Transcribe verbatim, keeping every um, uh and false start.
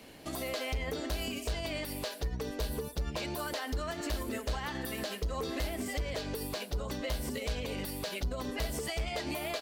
sereno de ser. E toda noite no meu quarto vem me entorpecer, entorpecer, entorpecer, yeah.